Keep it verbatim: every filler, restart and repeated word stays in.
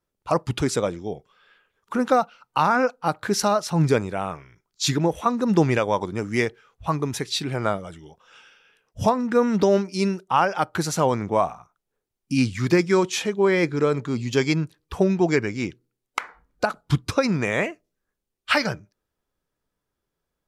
바로 붙어 있어가지고. 그러니까 알-아크사 성전이랑 지금은 황금돔이라고 하거든요. 위에 황금 색칠을 해놔가지고. 황금돔인 알-아크사 사원과 이 유대교 최고의 그런 그 유적인 통곡의 벽이 딱 붙어 있네. 하여간